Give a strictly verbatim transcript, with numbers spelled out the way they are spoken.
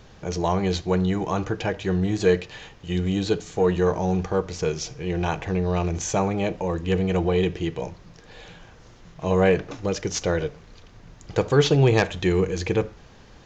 As long as when you unprotect your music, you use it for your own purposes. You're not turning around and selling it or giving it away to people. All right, let's get started. The first thing we have to do is get a